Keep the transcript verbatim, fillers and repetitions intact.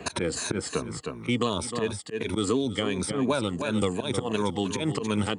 System. He blasted. It was all going so well, and then the Right Honourable Gentleman had